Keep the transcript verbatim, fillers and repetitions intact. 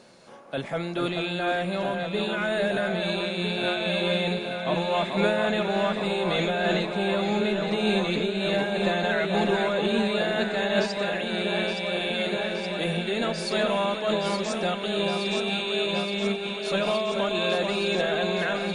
الحمد لله رب العالمين الرحمن الرحيم مالك يوم الدين إياك نعبد وإياك نستعين اهدنا الصراط المستقيم صراط الذين أنعمت